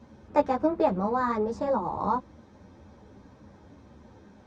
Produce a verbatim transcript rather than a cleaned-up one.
แต่แกเพิ่งเปลี่ยนเมื่อวานไม่ใช่หรอ